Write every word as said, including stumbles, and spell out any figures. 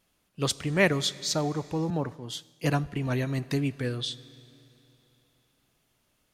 Los primeros sauropodomorfos eran primariamente bípedos.